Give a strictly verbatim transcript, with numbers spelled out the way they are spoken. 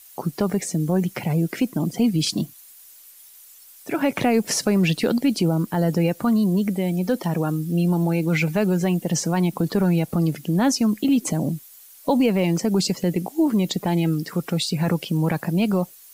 kultowych symboli kraju kwitnącej wiśni. Trochę krajów w swoim życiu odwiedziłam, ale do Japonii nigdy nie dotarłam, mimo mojego żywego zainteresowania kulturą Japonii w gimnazjum i liceum. Objawiającego się wtedy głównie czytaniem twórczości Haruki Murakamiego